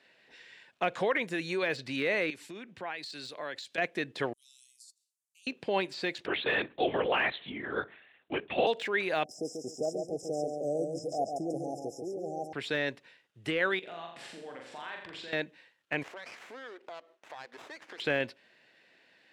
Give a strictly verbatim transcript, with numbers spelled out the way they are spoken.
According to the U S D A, food prices are expected to rise eight point six percent over last year, with poultry up six to seven percent, eggs up two point five to three point five percent, dairy up four to five percent, and fresh fruit up five to six percent.